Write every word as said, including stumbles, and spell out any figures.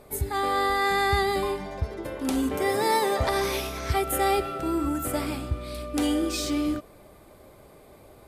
你的爱还在不在？你是